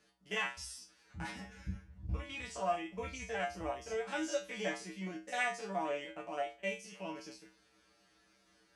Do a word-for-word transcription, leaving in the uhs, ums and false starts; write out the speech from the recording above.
Yes! Boogie decide, Boogie's dare to ride. So hands up for yes if you would dare to ride a bike eighty kilometers